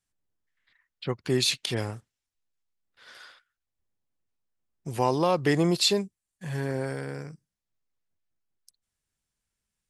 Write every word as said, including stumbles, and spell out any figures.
Çok değişik ya. Valla benim için eee,